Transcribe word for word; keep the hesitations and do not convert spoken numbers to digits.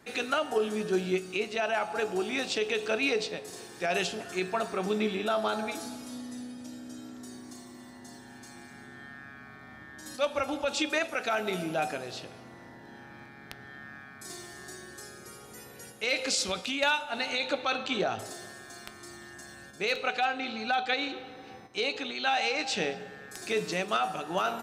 કે ન બોલવી જોઈએ એ જ્યારે આપણે બોલીએ છીએ કે કરીએ છીએ ત્યારે શું એ પણ પ્રભુની લીલા માનવી? તો પ્રભુ પછી બે પ્રકારની લીલા કરે છે, એક સ્વકીયા અને એક પરકીયા. બે પ્રકારની લીલા કઈ? એક લીલા એ છે કે જેમાં ભગવાન